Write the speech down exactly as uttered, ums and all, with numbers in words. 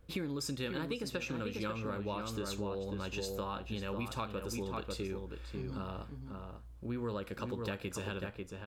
hear and listen to him. And I think especially when I was younger, I watched this role and I just thought, you know, we've talked about this a little bit too. Uh, we were like a couple decades ahead of decades ahead.